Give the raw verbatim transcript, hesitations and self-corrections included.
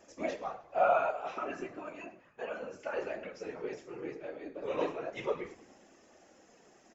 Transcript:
Speech part. Uh, how does it go again? I know the size and grip, so you graceful ways by ways, but no, no, even before.